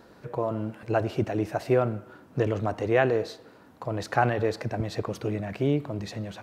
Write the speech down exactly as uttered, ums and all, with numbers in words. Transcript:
Con la digitalización de los materiales, con escáneres que también se construyen aquí, con diseños